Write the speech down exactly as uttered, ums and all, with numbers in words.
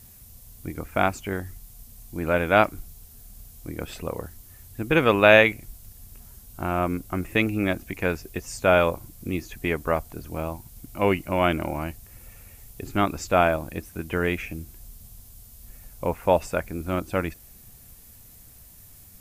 we go faster, we let it up, we go slower. There's a bit of a lag. Um, I'm thinking that's because its style needs to be abrupt as well. Oh, oh, I know why. It's not the style, it's the duration. Oh, false seconds. No, it's already...